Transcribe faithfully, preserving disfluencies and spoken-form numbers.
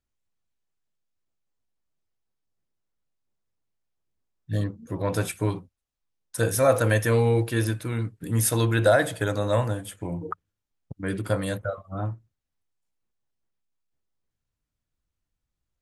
E por conta, tipo, sei lá, também tem o quesito insalubridade, querendo ou não, né? Tipo, no meio do caminho até lá.